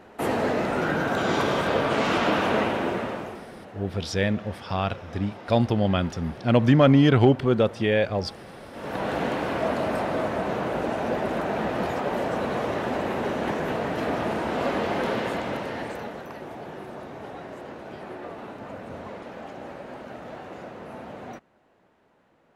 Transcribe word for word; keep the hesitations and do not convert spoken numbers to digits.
Over zijn of haar drie kantelmomenten. En op die manier hopen we dat jij als